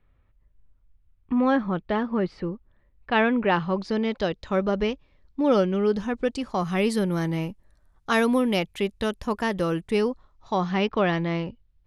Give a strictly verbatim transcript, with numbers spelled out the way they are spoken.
মই হতাশ হৈছোঁ কাৰণ গ্ৰাহকজনে তথ্যৰ বাবে মোৰ অনুৰোধৰ প্ৰতি সঁহাৰি জনোৱা নাই আৰু মোৰ নেতৃত্বত থকা দলটোৱেও সহায় কৰা নাই।